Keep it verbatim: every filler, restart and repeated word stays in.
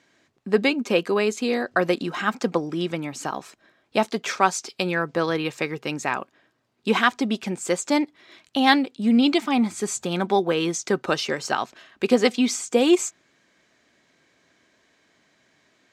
The big takeaways here are that you have to believe in yourself. You have to trust in your ability to figure things out. You have to be consistent, and you need to find sustainable ways to push yourself. Because if you stay